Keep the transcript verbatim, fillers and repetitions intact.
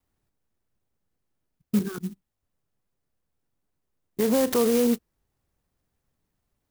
Hı hı. Evet, oraya